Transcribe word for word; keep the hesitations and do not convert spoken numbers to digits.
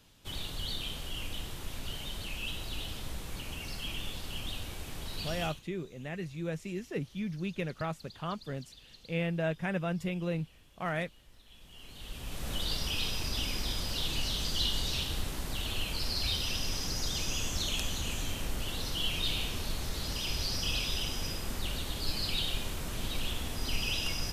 Playoff two, and that is U S C. This is a huge weekend across the conference, and uh, kind of untangling. All right.